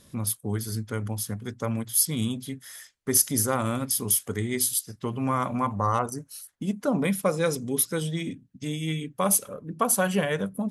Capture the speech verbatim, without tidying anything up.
nas coisas, então é bom sempre estar muito ciente, pesquisar antes os preços, ter toda uma, uma base e também fazer as buscas de, de, pass de passagem aérea